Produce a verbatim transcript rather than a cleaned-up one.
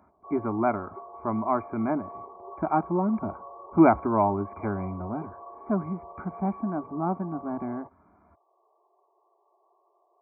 is a letter from Arsamene to Atalanta, who, after all, is carrying the letter. So his profession of love in the letter